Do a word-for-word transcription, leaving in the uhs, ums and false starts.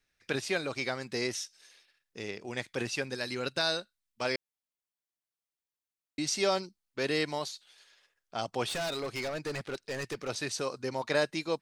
Expresión, lógicamente, es eh, una expresión de la libertad, valga la división, veremos, a apoyar, lógicamente, en, espe- en este proceso democrático.